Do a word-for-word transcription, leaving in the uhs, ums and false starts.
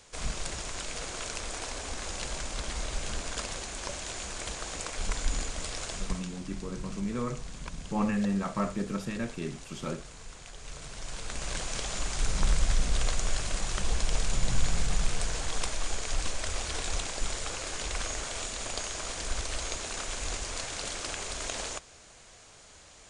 Con ningún tipo de consumidor. Ponen en la parte trasera que su sal.